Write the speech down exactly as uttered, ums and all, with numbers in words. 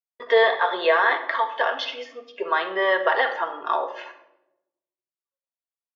Areal kaufte anschließend die Gemeinde Wallerfangen auf.